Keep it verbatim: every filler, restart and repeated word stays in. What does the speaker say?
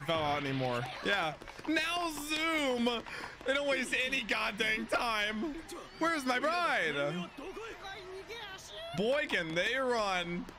Fallout anymore. Yeah. Now Zoom. They don't waste any goddamn time. Where's my bride? Boy, can they run.